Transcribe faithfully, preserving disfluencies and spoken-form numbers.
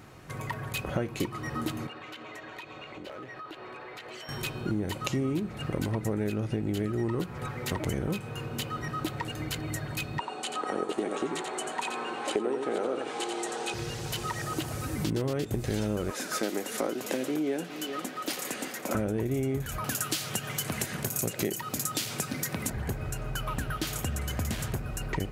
aquí. Vale. Y aquí vamos a ponerlos de nivel uno. No puedo. Y aquí que no hay entrenadores. No hay entrenadores. O sea, me faltaría adherir. Porque